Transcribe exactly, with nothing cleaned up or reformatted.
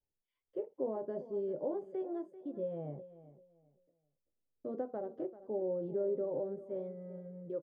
結構私、温泉が好きで、そう、だから結構いろいろ温泉旅